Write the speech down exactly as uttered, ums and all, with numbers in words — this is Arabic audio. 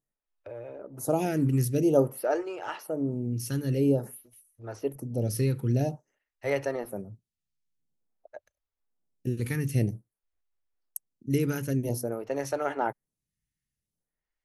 آه، بصراحة يعني بالنسبة لي لو تسألني أحسن سنة ليا في في مسيرتي الدراسية كلها هي تانية سنة اللي كانت هنا. ليه بقى تانية ثانوي؟ تانية ثانوي احنا